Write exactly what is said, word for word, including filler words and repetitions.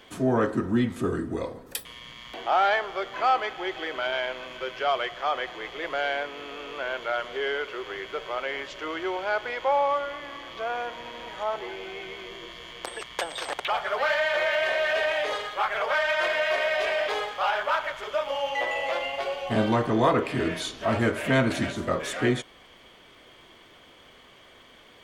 Before I could read very well. I'm the Comic Weekly Man, the jolly Comic Weekly Man, and I'm here to read the funnies to you happy boys and honeys. Rocket away, rocket away, fly rocket to the moon. And like a lot of kids, I had fantasies about space.